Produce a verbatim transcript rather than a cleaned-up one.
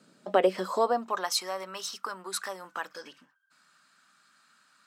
Una pareja joven por la Ciudad de México en busca de un parto digno.